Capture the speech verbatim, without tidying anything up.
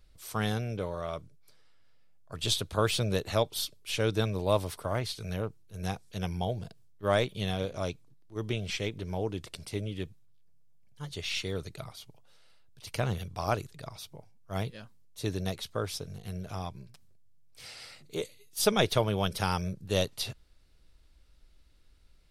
friend or a or just a person that helps show them the love of Christ in their in that in a moment, right? You know, like we're being shaped and molded to continue to not just share the gospel, but to kind of embody the gospel, right? Yeah. To the next person. And um, it, somebody told me one time that